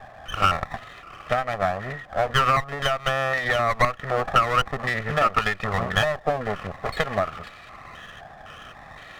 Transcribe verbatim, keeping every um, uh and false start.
क्या ना गाएंगे और जो रामलीला में या बाकी में उतना औरत भी हिस्सा तो लेती होंगी ना? कौन लेती है? वो सिर्फ मर्द।